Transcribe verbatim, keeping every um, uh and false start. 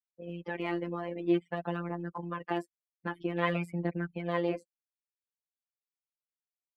editorial de moda y belleza, colaborando con marcas nacionales, internacionales.